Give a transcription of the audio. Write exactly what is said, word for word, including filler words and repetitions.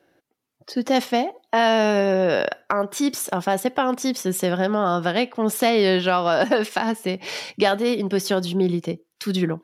Tout à fait. Heu, un tips, enfin c'est pas un tips, c'est vraiment un vrai conseil, genre, heu, phare, c'est garder une posture d'humilité tout du long.